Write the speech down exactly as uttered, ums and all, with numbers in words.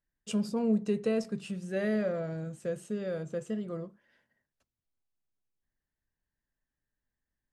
Chanson où t'étais, ce que tu faisais, euh, c'est assez, euh, c'est assez rigolo.